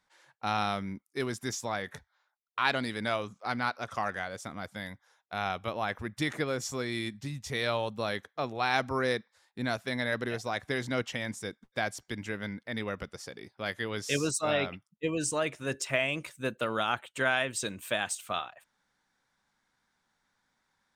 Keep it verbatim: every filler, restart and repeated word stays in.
Um, it was this like, I don't even know. I'm not a car guy. That's not my thing. Uh, but like ridiculously detailed, like elaborate, you know, thing. And everybody yeah. was like, there's no chance that that's been driven anywhere but the city. Like it was, it was like, um, it was like the tank that The Rock drives in Fast Five.